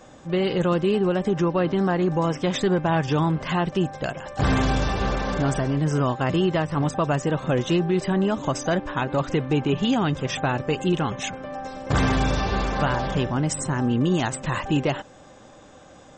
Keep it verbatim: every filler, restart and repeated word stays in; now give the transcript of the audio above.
به اراده دولت جو بایدن برای بازگشت به برجام تردید دارد. نازنین زاغری در تماس با وزیر خارجه بریتانیا خواستار پرداخت بدهی آن کشور به ایران شد. و حیوان صمیمی از تهدید